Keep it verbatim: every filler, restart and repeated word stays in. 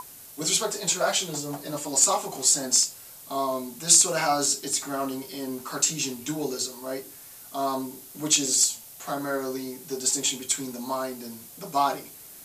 With respect to interactionism in a philosophical sense, um, this sort of has its grounding in Cartesian dualism, right? Um, which is primarily the distinction between the mind and the body.